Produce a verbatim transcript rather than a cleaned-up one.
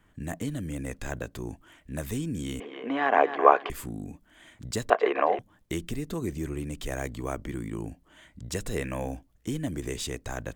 na ĩna mĩena ĩtandatũ na thĩinĩ nĩ ya rangi wa kĩbuu. Njata ĩno ĩkĩrĩtwo gĩthiũrũrĩ-inĩ kĩa rangi wa mbirũirũ. Njata ĩno ĩna mĩthece ĩtandatũ.